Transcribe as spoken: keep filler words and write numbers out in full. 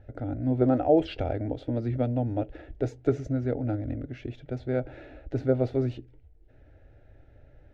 kann. Nur wenn man aussteigen muss, wenn man sich übernommen hat, das, das ist eine sehr unangenehme Geschichte. Das wäre das wär was, was ich